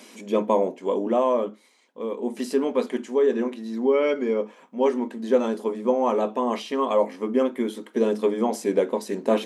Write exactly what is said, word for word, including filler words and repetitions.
tu deviens parent, tu vois. Ou là, euh, officiellement, parce que tu vois, il y a des gens qui disent ouais, mais euh, moi je m'occupe déjà d'un être vivant, un lapin, un chien. Alors je veux bien que s'occuper d'un être vivant, c'est d'accord, c'est une tâche